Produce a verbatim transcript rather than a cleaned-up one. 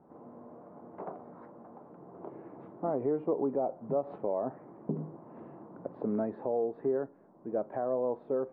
Alright, here's what we got thus far. Got some nice holes here. We got parallel surface.